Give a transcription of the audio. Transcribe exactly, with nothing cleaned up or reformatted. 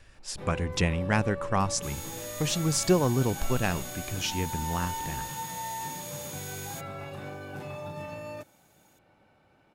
sputtered Jenny rather crossly, for she was still a little put out because she had been laughed at.